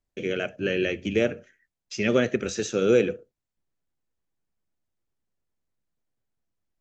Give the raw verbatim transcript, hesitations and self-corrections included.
la, la, el alquiler, sino con este proceso de duelo.